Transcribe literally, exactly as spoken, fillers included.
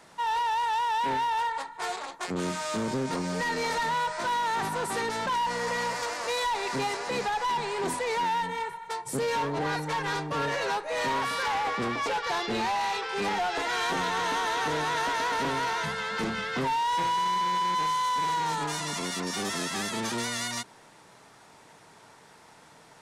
Nadie da paso sin padre, ni hay quien viva de ilusiones. Si otras ganan por lo que hacen, yo también quiero ganar.